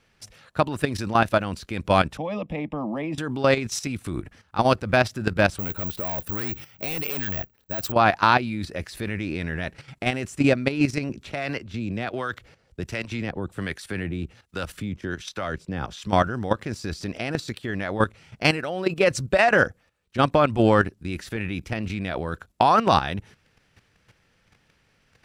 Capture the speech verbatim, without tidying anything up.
A couple of things in life I don't skimp on. Toilet paper, razor blades, seafood. I want the best of the best when it comes to all three. And internet. That's why I use Xfinity Internet. And it's the amazing ten G network. The ten G network from Xfinity. The future starts now. Smarter, more consistent, and a secure network. And it only gets better. Jump on board the Xfinity ten G network online.